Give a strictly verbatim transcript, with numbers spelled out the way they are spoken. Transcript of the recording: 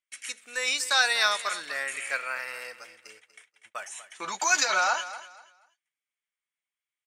कितने ही सारे यहाँ पर लैंड कर रहे हैं बंदे, बट रुको जरा,